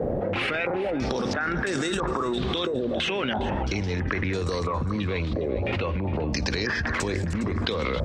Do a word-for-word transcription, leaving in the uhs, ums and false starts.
férrea importante de los productores de la zona. En el periodo dos mil veinte a dos mil veintitrés fue director